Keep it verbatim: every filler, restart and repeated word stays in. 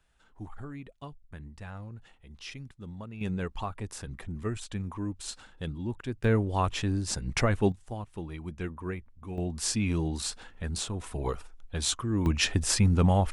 who hurried up and down and chinked the money in their pockets and conversed in groups and looked at their watches and trifled thoughtfully with their great gold seals and so forth, as Scrooge had seen them often.